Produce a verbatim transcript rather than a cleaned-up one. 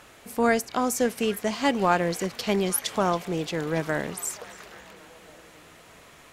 The forest also feeds the headwaters of Kenya's twelve major rivers.